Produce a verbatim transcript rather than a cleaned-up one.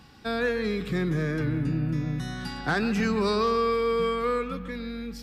And you were looking